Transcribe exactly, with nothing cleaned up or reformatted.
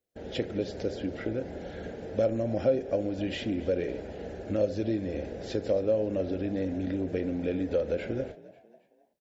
چکلیست تصویب شده. برنامه‌های آموزشی برای ناظرین ستاده و ناظرین ملی و بین المللی داده شده.